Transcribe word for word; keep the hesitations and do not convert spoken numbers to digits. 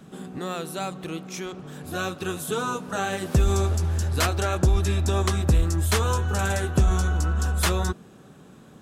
Ну а завтра чё? Завтра все пройдет. Завтра будет новый день, все пройдет. Все